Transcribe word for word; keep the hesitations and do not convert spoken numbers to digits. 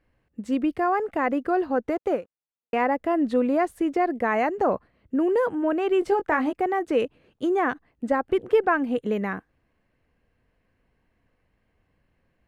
ᱡᱤᱵᱤᱠᱟᱣᱟᱱ ᱠᱟᱹᱨᱤᱜᱚᱞ ᱦᱚᱛᱮᱛᱮ ᱛᱮᱭᱟᱨ ᱟᱠᱟᱱ ᱡᱩᱞᱤᱭᱟᱥ ᱥᱤᱡᱟᱨ ᱜᱟᱭᱟᱱ ᱫᱚ ᱱᱩᱱᱟᱹᱜ ᱢᱚᱱᱮ ᱨᱤᱡᱷᱟᱹᱣ ᱛᱟᱦᱮᱸ ᱠᱟᱱᱟ ᱡᱮ ᱤᱧᱟᱹᱜ ᱡᱟᱹᱯᱤᱫ ᱜᱮ ᱵᱟᱝ ᱦᱮᱡ ᱞᱮᱱᱟ ᱾